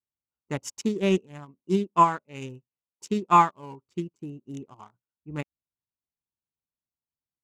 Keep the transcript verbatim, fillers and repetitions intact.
That's T A M E R A T R O T T E R. You may